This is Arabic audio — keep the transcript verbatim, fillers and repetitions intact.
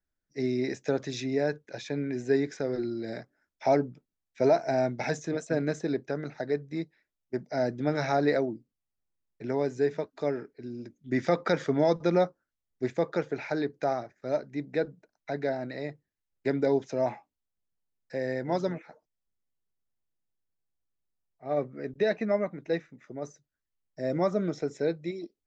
آآ استراتيجيات عشان إزاي يكسب الحرب، فلأ باحس مثلًا الناس اللي بتعمل الحاجات دي بيبقى دماغها عالي أوي، اللي هو إزاي يفكّر ال بيفكّر في معضلة ويفكّر في الحل بتاعها، فلأ دي بجد حاجة يعني إيه، جامدة أوي بصراحة. آآ معظم الح آه، ب دي أكيد عمرك ما تلاقيه ف في مصر. آآ معظم المسلسلات دي